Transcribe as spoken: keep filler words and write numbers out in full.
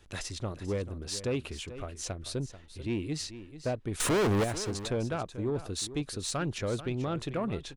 "That is not where the mistake is," replied Samson. "It is that before the ass has turned up, the author speaks of Sancho as being mounted on it."